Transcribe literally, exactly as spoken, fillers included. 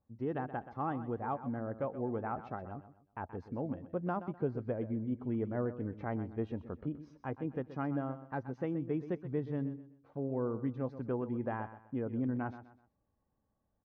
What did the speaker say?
did at that time without America or without China at this moment, but not because of a uniquely American or Chinese vision for peace. I think that China has the same basic vision for regional stability that, you know, the international